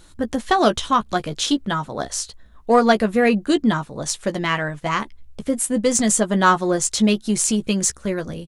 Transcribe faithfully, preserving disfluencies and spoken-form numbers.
But the fellow talked like a cheap novelist, or like a very good novelist for the matter of that, if it's the business of a novelist to make you see things clearly.